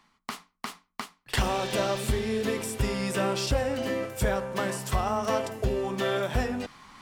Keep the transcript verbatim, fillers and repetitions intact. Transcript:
Kater Felix, dieser Schelm, fährt meist Fahrrad ohne Helm.